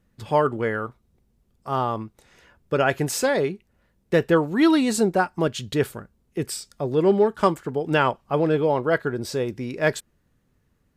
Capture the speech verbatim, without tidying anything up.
hardware. Um, but I can say that there really isn't that much different. It's a little more comfortable. Now, I want to go on record and say the X